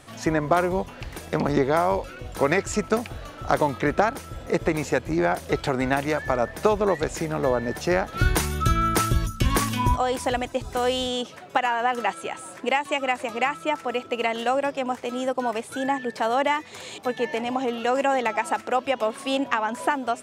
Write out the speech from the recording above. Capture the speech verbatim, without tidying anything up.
Sin embargo, hemos llegado con éxito a concretar esta iniciativa extraordinaria para todos los vecinos Lo Barnechea. Hoy solamente estoy para dar gracias. Gracias, gracias, gracias por este gran logro que hemos tenido como vecinas luchadoras, porque tenemos el logro de la casa propia por fin avanzando.